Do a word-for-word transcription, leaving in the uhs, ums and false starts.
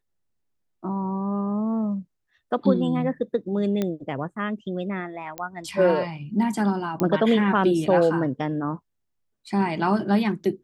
อ๋อก็พูอืมดง่ายๆก็คือตึกมือหนึ่งแต่ว่าสร้างทิ้งไว้นานแล้วว่างั้นเถใช่อะน่าจะราวๆปมันก็ระมาณห้าต้องมีความปีแล้วค่ะ โทรมเหมือนกันเนาะใช่แล้วแล้วอย่างตึก